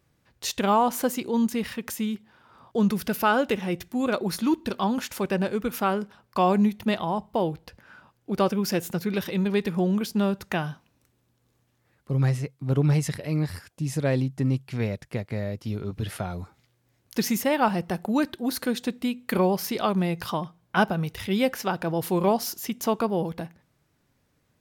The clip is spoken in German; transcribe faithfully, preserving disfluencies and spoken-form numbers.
Die Strassen waren unsicher und auf den Feldern haben die Bauern aus lauter Angst vor diesen Überfällen gar nichts mehr angebaut. Und daraus hat es natürlich immer wieder Hungersnöte gegeben. Warum haben, sie, warum haben sich eigentlich die Israeliten nicht gewehrt gegen diese Überfälle? Der Sisera hatte eine gut ausgerüstete, grosse Armee gehabt, eben mit Kriegswagen, die von Ross gezogen wurden.